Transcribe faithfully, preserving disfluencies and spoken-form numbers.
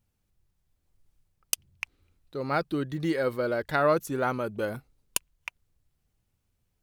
Tomato ɖiɖi eve le karɔti la megbe.